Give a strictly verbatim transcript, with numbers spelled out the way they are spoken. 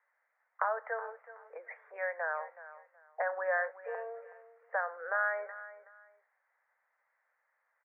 Autumn is here now, and we are seeing some nice